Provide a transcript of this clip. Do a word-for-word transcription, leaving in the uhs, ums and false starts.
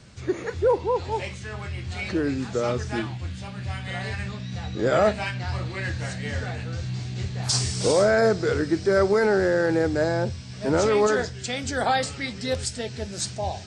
Make sure when you change Crazy bastard. Put summertime in it. Yeah? Summertime, put wintertime air in it. Go ahead, better get that winter air in it, man. In other words, your, change your high-speed dipstick in the fall.